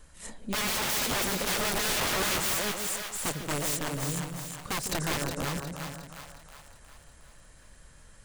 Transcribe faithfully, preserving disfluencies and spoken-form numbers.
You said the voice suddenly, close to her as well.